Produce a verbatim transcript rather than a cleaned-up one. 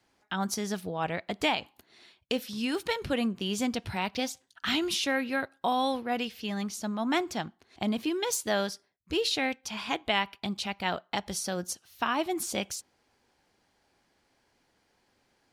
ounces of water a day. If you've been putting these into practice, I'm sure you're already feeling some momentum. And if you missed those, be sure to head back and check out episodes five and six.